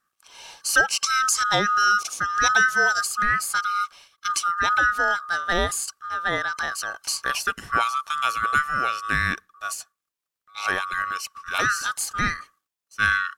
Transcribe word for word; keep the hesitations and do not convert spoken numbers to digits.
Search teams have now moved from Ritover, a small city, into Ritover, the vast Nevada desert. That's the present thing as Ritover was the... That's... My name is Price. That's me. So...